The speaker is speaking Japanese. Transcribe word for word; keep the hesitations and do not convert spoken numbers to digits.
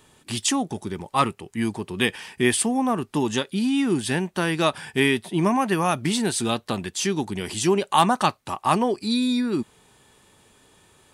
議長国でもあるということで、えー、そうなるとじゃあ イーユー 全体が、えー、今まではビジネスがあったんで中国には非常に甘かったあの イーユー